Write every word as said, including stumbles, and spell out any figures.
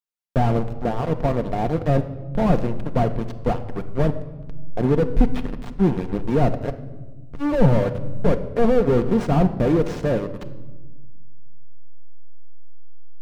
balanced now upon a ladder and pausing to wipe his crotch with one, and with a pitcher swinging in the other. Lord, whatever will this Anthea say?